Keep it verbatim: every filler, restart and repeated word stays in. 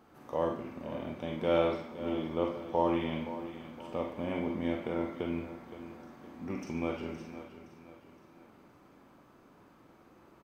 garbage, man. I think guys really left the party and stopped playing with me up there. I couldn't do too much.